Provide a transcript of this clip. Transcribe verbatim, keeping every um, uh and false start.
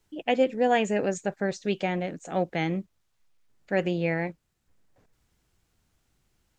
I didn't realize it was the first weekend it's open for the year.